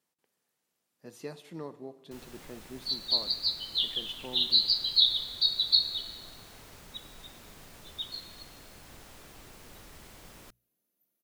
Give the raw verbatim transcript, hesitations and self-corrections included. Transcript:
As the astronaut walked into the translucent pod, it transformed into